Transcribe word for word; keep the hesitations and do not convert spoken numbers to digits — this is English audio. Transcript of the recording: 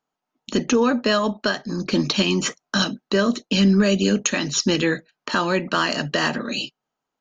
The doorbell button contains a built-in radio transmitter powered by a battery.